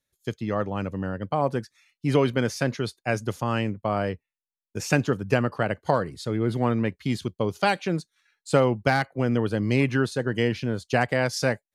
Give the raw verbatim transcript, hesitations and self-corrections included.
fifty-yard line of American politics. He's always been a centrist as defined by the center of the Democratic Party. So he always wanted to make peace with both factions. So back when there was a major segregationist jackass sect